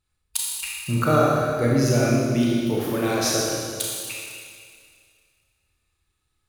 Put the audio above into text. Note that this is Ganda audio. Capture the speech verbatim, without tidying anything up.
nkaaga gabizaamu bbiri ofuna asatu.